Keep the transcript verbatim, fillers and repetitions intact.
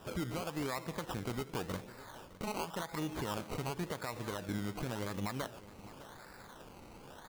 più zero virgola otto per cento di ottobre. Però anche la produzione, soprattutto a causa della diminuzione della domanda